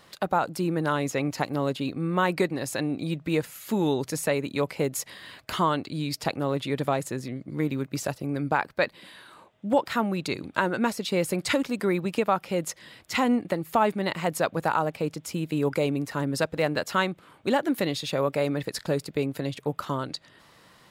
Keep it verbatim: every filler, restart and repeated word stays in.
about demonizing technology. My goodness, and you'd be a fool to say that your kids can't use technology or devices. You really would be setting them back. But what can we do? Um, a message here saying, totally agree. We give our kids ten, then five minute heads up with our allocated T V or gaming timers up at the end of that time. We let them finish the show or game if it's close to being finished or can't.